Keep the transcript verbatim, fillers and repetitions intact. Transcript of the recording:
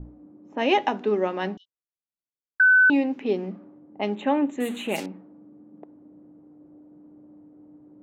Syed Abdul Rahman, Yun Pin, and Chong Tze Chien.